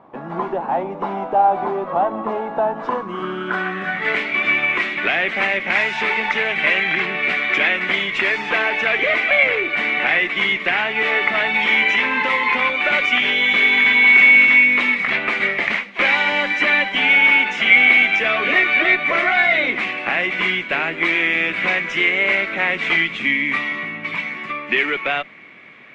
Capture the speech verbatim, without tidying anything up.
你的海底大乐团陪伴着你，来拍拍手跟着 Henry 转一圈大叫耶嘿，海底大乐团已经统统到齐，大家一起叫 Hip Hip Hooray， 海底大乐团揭开序曲 They're about